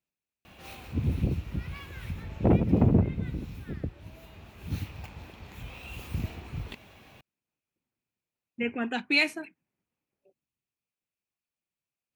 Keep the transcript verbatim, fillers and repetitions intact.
¿De cuántas piezas?